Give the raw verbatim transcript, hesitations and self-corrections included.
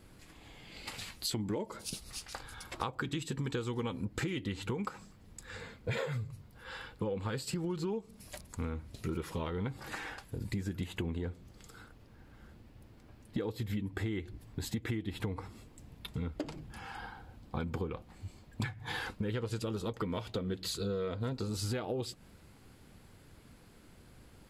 zum Block, abgedichtet mit der sogenannten P-Dichtung. Warum heißt die wohl so? Ne, blöde Frage, ne? Also diese Dichtung hier, die aussieht wie ein P, ist die P-Dichtung. Ne? Ein Brüller. Ne, ich habe das jetzt alles abgemacht, damit äh, ne, das ist sehr aus.